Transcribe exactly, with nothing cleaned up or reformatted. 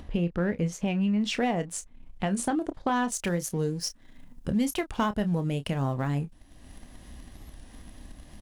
paper is hanging in shreds, and some of the plaster is loose, but Mister Popham will make it all right.